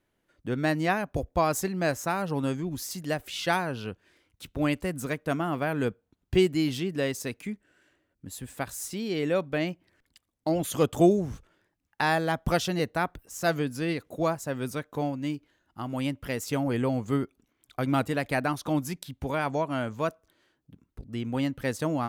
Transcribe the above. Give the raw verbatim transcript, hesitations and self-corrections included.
De manière, pour passer le message, on a vu aussi de l'affichage qui pointait directement vers le P D G de la S A Q, M. Farcy. Et là, ben, on se retrouve à la prochaine étape. Ça veut dire quoi? Ça veut dire qu'on est en moyen de pression et là, on veut augmenter la cadence. Qu'on dit qu'il pourrait avoir un vote pour des moyens de pression